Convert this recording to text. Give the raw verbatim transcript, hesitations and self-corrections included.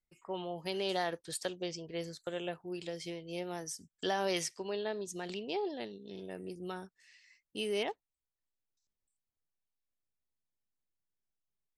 cómo generar pues tal vez ingresos para la jubilación y demás, ¿la ves como en la misma línea, en la, en la misma idea?